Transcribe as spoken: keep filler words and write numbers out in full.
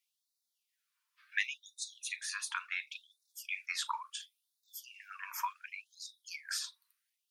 Many concepts exist on the internet in this code, and for many concepts,